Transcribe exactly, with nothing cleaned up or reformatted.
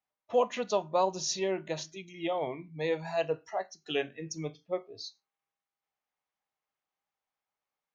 Portraits of Baldassare Castiglione may have had a practical and intimate purpose.